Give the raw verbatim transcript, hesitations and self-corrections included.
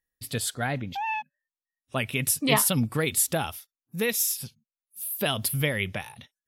he's describing. Like, it's yeah. it's some great stuff. This felt very bad.